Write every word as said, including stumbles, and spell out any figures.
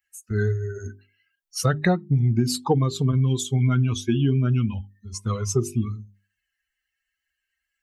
Este, saca un disco más o menos un año sí y un año no. Este, a veces lo,